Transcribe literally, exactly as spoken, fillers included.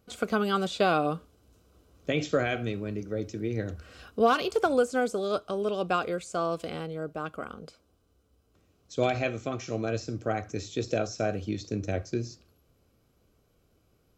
for coming on the show. Thanks for having me, Wendy. Great to be here. Why don't you tell the listeners a little, a little about yourself and your background? So I have a functional medicine practice just outside of Houston, Texas.